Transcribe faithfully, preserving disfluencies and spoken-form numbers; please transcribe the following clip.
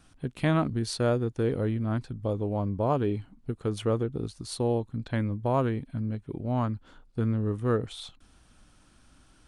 It cannot be said that they are united by the one body, because rather does the soul contain the body and make it one than the reverse.